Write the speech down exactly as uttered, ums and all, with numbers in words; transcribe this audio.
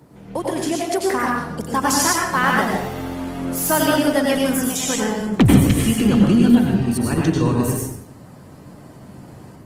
Outro dia perdi o carro, eu tava chapada. Só lembro da minha irmãzinha chorando. Se tem alguém na família usuário de drogas,